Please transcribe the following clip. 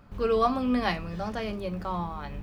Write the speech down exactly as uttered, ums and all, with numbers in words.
กูรู้ว่ามึงเหนื่อยมึงต้องใจเย็นๆก่อน